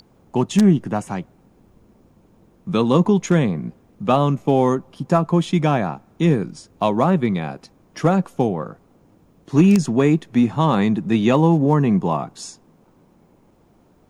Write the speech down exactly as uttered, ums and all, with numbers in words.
ご注意ください。The local train bound for Kitakoshigaya is arriving at track four. Please wait behind the yellow warning blocks.